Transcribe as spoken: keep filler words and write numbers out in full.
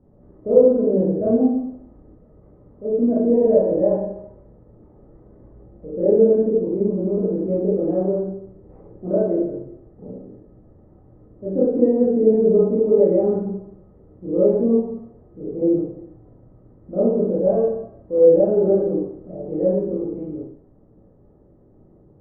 Todo lo que necesitamos es una piedra de helada que previamente pusimos en un recipiente con agua un ratito. Estas piedras tienen dos tipos de grano, grueso y fino. Vamos a empezar por el lado grueso, a tirar nuestro cuchillo.